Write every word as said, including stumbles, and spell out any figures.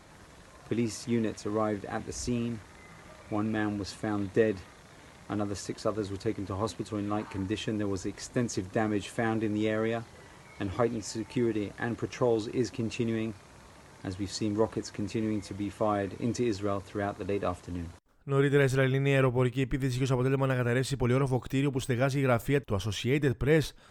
Police units arrived at the scene. One man was found dead. Another six others were taken to hospital in light condition. There was extensive damage found in the area, and heightened security and patrols is continuing, as we've seen rockets continuing to be fired into Israel throughout the late afternoon. Νωρίτερα, η Ισραηλινή αεροπορική επίθεση είχε ως αποτέλεσμα να καταρρεύσει πολυόροφο κτίριο που στεγάζει η γραφεία του Associated Press